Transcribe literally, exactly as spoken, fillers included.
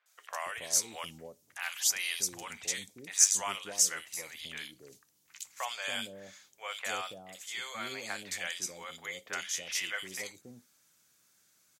priorities, okay, and what, what actually is important to you, is just write a list of everything that you do. From there, work out if you only had two days of work week to actually achieve everything.